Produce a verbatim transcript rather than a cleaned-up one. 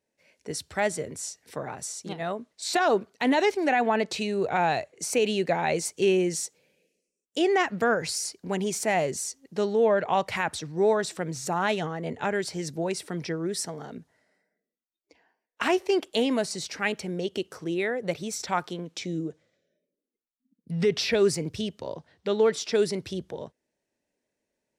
this presence for us, you yeah. know? So another thing that I wanted to uh, say to you guys is in that verse, when he says, the Lord, all caps, roars from Zion and utters his voice from Jerusalem, I think Amos is trying to make it clear that he's talking to the chosen people, the Lord's chosen people.